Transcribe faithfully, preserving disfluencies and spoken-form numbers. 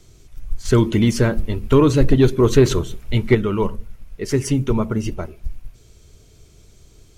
Se utiliza en todos aquellos procesos en que el dolor es el síntoma principal.